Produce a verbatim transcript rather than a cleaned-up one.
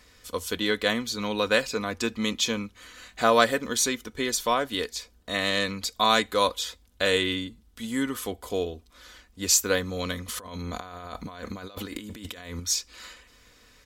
of video games and all of that, and I did mention how I hadn't received the P S five yet, and I got a beautiful call yesterday morning from uh, my, my lovely E B Games.